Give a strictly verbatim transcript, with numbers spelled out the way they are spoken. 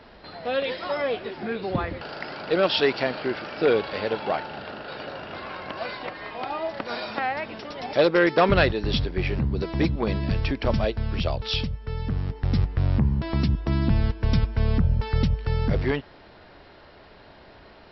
thirty-three. Just move away. M L C came through for third ahead of Brighton. Haileybury dominated this division with a big win and two top eight results. Hope you enjoyed.